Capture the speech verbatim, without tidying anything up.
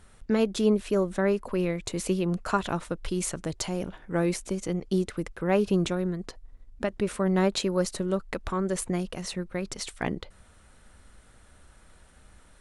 made Jean feel very queer to see him cut off a piece of the tail, roast it, and eat with great enjoyment. But before night she was to look upon the snake as her greatest friend.